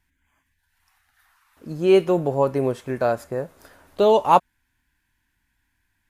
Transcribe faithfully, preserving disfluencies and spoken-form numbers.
ये तो बहुत ही मुश्किल टास्क है। तो आप